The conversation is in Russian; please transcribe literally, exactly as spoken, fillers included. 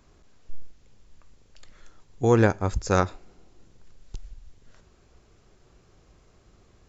оля овца